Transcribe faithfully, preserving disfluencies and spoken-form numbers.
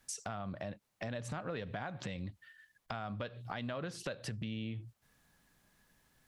Um, and, and it's not really a bad thing. Um, but I noticed that to be